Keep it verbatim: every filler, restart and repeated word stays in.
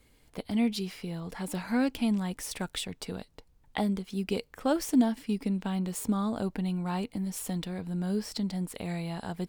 The energy field has a hurricane-like structure to it, and if you get close enough, you can find a small opening right in the center of the most intense area of a